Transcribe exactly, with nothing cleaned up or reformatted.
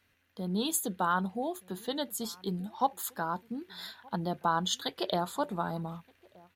Der nächste Bahnhof befindet sich in Hopfgarten an der Bahnstrecke Erfurt–Weimar.